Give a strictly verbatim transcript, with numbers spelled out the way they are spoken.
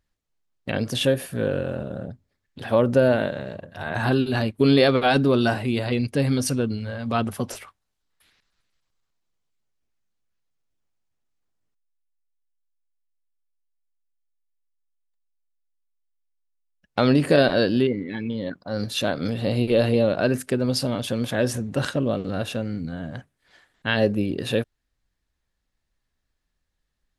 يعني انت شايف آه، الحوار ده آه، هل هيكون ليه ابعاد ولا هي هينتهي مثلا بعد فترة؟ امريكا ليه يعني؟ أنا مش ع- مش هي هي قالت كده مثلا عشان مش عايزة تتدخل، ولا عشان آه، عادي شايف؟